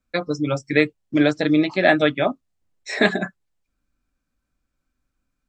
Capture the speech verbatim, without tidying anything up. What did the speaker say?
pues me los quedé, me los terminé quedando yo.